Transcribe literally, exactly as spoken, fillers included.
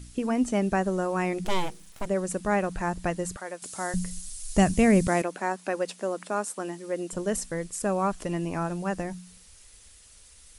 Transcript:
He went in by the low iron gate, for there was a bridle path by this part of the park, that very bridle path by which Philip Jocelyn had ridden to Lisford so often in the autumn weather.